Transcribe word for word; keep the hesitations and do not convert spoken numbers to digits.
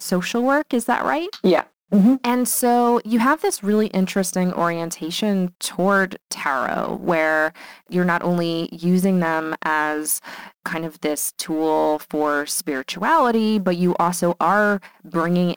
social work. Is that right? Yeah. Mm-hmm. And so you have this really interesting orientation toward tarot where you're not only using them as kind of this tool for spirituality, but you also are bringing